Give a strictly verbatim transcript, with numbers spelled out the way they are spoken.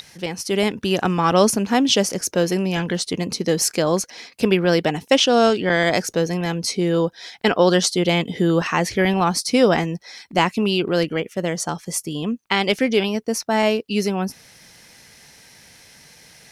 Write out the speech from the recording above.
advanced student be a model, sometimes just exposing the younger student to those skills can be really beneficial. You're exposing them to an older student who has hearing loss too, and that can be really great for their self-esteem. And if you're doing it this way, using one